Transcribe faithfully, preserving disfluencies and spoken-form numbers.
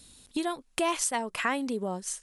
You don't guess how kind he was.